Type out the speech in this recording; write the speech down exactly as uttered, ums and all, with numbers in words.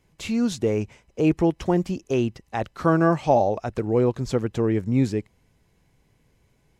Tuesday, April twenty-eighth at Kerner Hall at the Royal Conservatory of Music.